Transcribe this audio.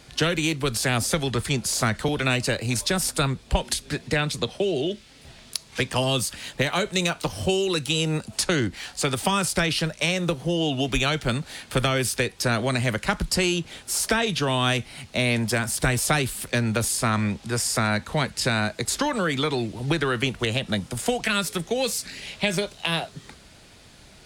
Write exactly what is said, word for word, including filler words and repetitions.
Jody Edwards, our Civil Defence uh, Coordinator, he's just um, popped down to the hall because they're opening up the hall again too. So the fire station and the hall will be open for those that uh, want to have a cup of tea, stay dry and uh, stay safe in this um, this uh, quite uh, extraordinary little weather event we're happening. The forecast, of course, has it... Uh,